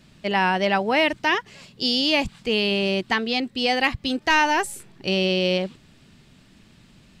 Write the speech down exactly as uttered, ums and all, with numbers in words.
de la, de la huerta y este, también piedras pintadas, eh,